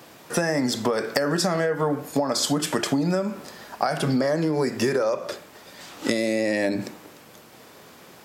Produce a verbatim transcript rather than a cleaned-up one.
things, but every time I ever want to switch between them, I have to manually get up and